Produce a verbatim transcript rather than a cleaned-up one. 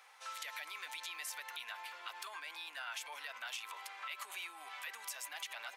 Vďaka nim vidíme svet inak a to mení náš pohľad na život. EcoView, vedúca značka na